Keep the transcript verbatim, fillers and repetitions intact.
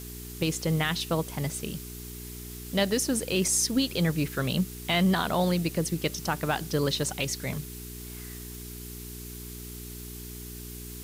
based in Nashville, Tennessee. Now, this was a sweet interview for me, and not only because we get to talk about delicious ice cream.